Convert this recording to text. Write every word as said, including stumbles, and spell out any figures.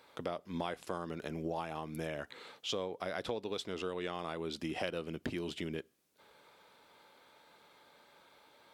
about my firm and, and why I'm there. So I, I told the listeners early on I was the head of an appeals unit